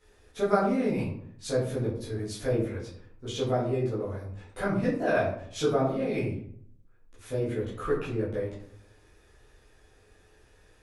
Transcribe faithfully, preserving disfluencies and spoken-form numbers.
Chevalier, said Philip to his favourite, the Chevalier de Lorraine. Come hither, Chevalier. The favourite quickly obeyed.